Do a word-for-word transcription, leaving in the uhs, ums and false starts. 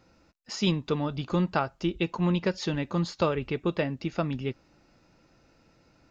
Sintomo di contatti e comunicazione con storiche e potenti famiglie.